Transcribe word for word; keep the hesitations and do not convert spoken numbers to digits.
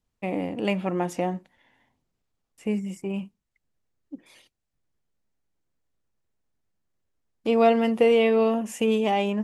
eh, la información. Sí, sí, sí. Igualmente, Diego, sí, ahí